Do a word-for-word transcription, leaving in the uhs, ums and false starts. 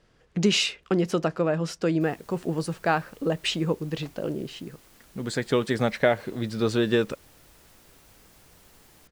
když o něco takového stojíme jako v uvozovkách lepšího, udržitelnějšího. Kdo by se chtěl o těch značkách víc dozvědět,